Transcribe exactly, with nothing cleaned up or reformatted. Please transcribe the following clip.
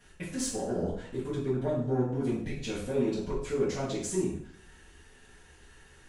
If this were all, it would have been one more moving picture failure to put through a tragic scene.